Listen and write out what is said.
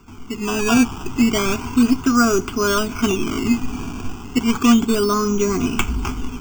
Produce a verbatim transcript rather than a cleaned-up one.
As my wife and I, we hit the road to our honeymoon. It was going to be a long journey.